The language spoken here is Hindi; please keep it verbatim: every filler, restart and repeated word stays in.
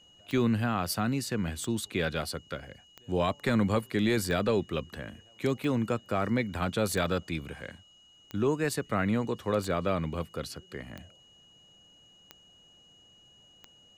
कि उन्हें आसानी से महसूस किया जा सकता है। वो आपके अनुभव के लिए ज्यादा उपलब्ध हैं क्योंकि उनका कार्मिक ढांचा ज्यादा तीव्र है। लोग ऐसे प्राणियों को थोड़ा ज्यादा अनुभव कर सकते हैं।